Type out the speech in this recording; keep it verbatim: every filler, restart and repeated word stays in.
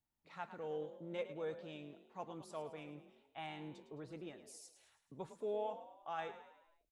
capital, networking, problem solving, and resilience. Before I